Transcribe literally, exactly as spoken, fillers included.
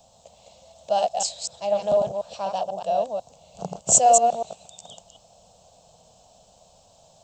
but uh, I don't know how that will go. So